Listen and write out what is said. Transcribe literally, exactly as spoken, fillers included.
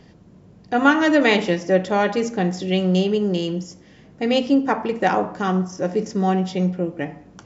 Among other measures, the authority is considering naming names by making public the outcomes of its monitoring program.